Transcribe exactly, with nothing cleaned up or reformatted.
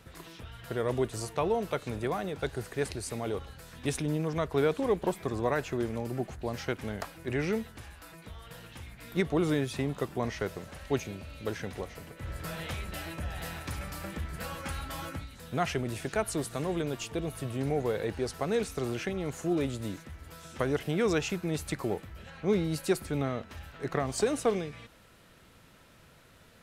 При работе за столом, так на диване, так и в кресле самолета. Если не нужна клавиатура, просто разворачиваем ноутбук в планшетный режим и пользуемся им как планшетом, очень большим планшетом. В нашей модификации установлена четырнадцатидюймовая ай пи эс-панель с разрешением Full эйч ди. Поверх нее защитное стекло. Ну и, естественно, экран сенсорный.